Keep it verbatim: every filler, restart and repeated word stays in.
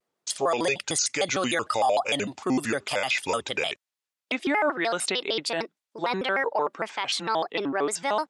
For a link to schedule your call and improve your cash flow today. If you're a real estate agent, lender, or professional in Roseville,